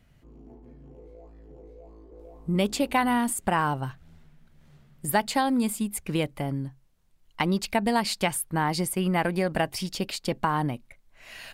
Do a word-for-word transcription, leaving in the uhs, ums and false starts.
Nečekaná zpráva. Začal měsíc květen. Anička byla šťastná, že se jí narodil bratříček Štěpánek.